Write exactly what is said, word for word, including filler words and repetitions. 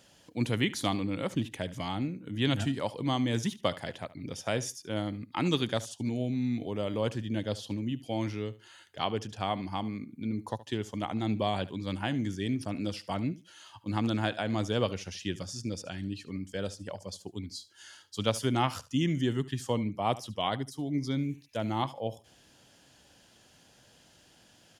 unterwegs waren und in der Öffentlichkeit waren, wir natürlich ja. auch immer mehr Sichtbarkeit hatten. Das heißt, ähm, andere Gastronomen oder Leute, die in der Gastronomiebranche gearbeitet haben, haben in einem Cocktail von einer anderen Bar halt unseren Heim gesehen, fanden das spannend und haben dann halt einmal selber recherchiert, was ist denn das eigentlich und wäre das nicht auch was für uns? Sodass wir, nachdem wir wirklich von Bar zu Bar gezogen sind, danach auch